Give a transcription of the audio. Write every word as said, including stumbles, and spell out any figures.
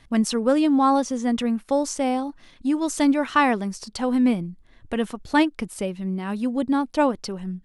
When Sir William Wallace is entering full sail, you will send your hirelings to tow him in, but if a plank could save him now, you would not throw it to him.